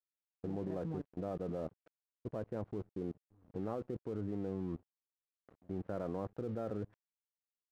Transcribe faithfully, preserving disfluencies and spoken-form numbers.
în modul acesta. Da, da, da. După aceea am fost în, în alte părți din, din țara noastră, dar